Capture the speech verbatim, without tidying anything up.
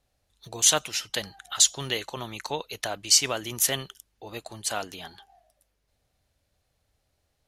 Gozatu zuten hazkunde ekonomiko eta bizi-baldintzen hobekuntza aldian.